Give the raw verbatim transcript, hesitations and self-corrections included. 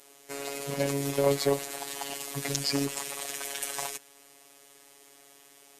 And also you can see